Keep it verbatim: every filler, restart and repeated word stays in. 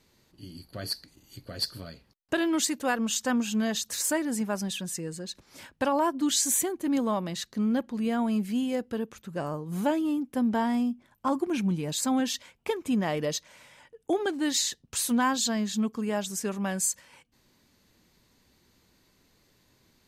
e, quase, e quase que vai. Para nos situarmos, estamos nas terceiras invasões francesas. Para lá dos sessenta mil homens que Napoleão envia para Portugal, vêm também algumas mulheres, são as cantineiras. Uma das personagens nucleares do seu romance